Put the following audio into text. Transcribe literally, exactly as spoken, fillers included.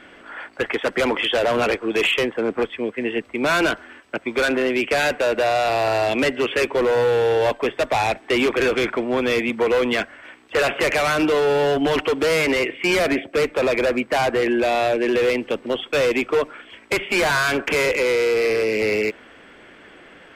perché sappiamo che ci sarà una recrudescenza nel prossimo fine settimana, la più grande nevicata da mezzo secolo a questa parte. Io credo che il Comune di Bologna se la stia cavando molto bene, sia rispetto alla gravità del, dell'evento atmosferico e sia anche eh,